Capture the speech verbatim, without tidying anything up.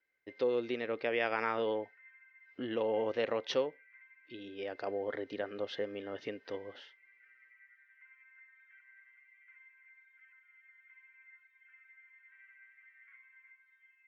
todo el dinero que había ganado lo derrochó y acabó retirándose en mil novecientos